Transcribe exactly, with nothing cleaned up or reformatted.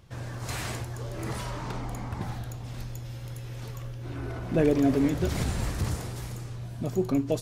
Dai che è arrivato mid. Ma fu che non posso